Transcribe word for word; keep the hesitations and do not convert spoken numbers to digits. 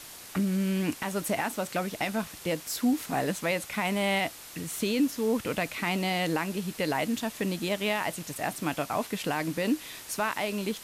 Also zuerst war es, glaube ich, einfach der Zufall. Es war jetzt keine Sehnsucht oder keine lang gehegte Leidenschaft für Nigeria, als ich das erste Mal dort aufgeschlagen bin. Es war eigentlich